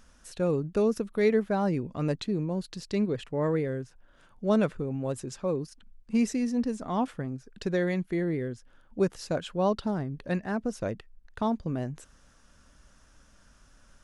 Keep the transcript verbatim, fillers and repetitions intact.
bestowed those of greater value on the two most distinguished warriors, one of whom was his host, he seasoned his offerings to their inferiors with such well-timed and apposite compliments